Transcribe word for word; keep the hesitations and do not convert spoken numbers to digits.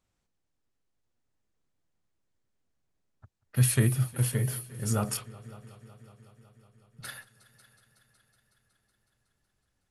Perfeito, perfeito. Exato.